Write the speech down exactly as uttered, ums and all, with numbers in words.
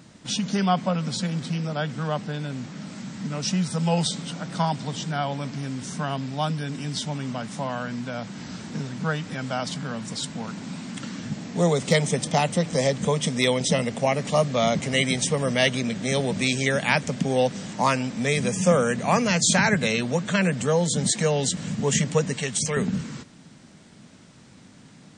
She came up out of the same team that I grew up in, and, you know, she's the most accomplished now Olympian from London in swimming by far, and uh, is a great ambassador of the sport. We're with Ken Fitzpatrick, the head coach of the Owen Sound Aquatic Club. Uh, Canadian swimmer Maggie McNeil will be here at the pool on May the third. On that Saturday, what kind of drills and skills will she put the kids through?